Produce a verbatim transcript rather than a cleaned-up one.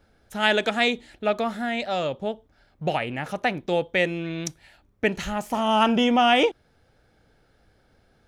ใช่แล้วก็ให้แล้วก็ให้เอ่อพวกบ่อยนะเขาแต่งตัวเป็นเป็นทาซานดีไหม